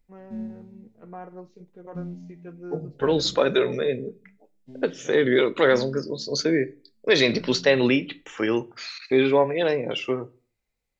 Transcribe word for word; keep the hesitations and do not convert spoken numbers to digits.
uma- a Marvel sempre que agora necessita de, O de Pro Spider-Man. Spider-Man. A sério, eu por acaso nunca não, não sabia. Mas, gente, tipo, o Stan Lee tipo, foi ele que fez o Homem-Aranha, acho eu.